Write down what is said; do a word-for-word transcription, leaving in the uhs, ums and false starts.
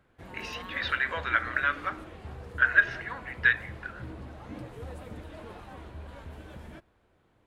est situé sur les bords de la Mlava, un affluent du Danube.